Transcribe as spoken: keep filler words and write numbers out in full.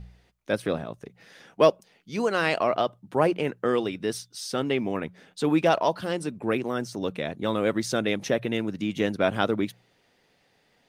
That's real healthy. Well, you and I are up bright and early this Sunday morning, so we got all kinds of great lines to look at. Y'all know every Sunday I'm checking in with the D-Gens about how their week's